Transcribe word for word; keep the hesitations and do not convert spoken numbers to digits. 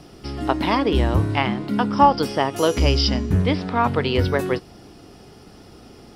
a patio, and a cul-de-sac location. This property is represented